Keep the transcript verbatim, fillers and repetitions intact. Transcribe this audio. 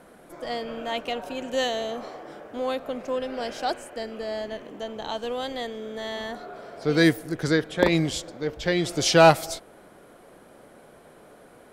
And I can feel the more control in my shots than the than the other one. And uh, so they've because they've changed they've changed the shaft.